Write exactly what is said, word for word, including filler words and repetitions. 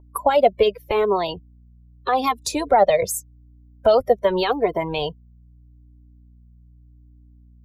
quite a big family. I have two brothers, both of them younger than me.